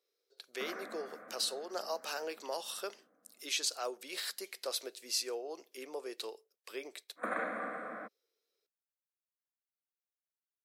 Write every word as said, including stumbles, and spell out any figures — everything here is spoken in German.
weniger personenabhängig machen, ist es auch wichtig, dass man die Vision immer wieder bringt.